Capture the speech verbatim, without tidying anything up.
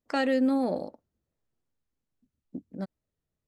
カルの、な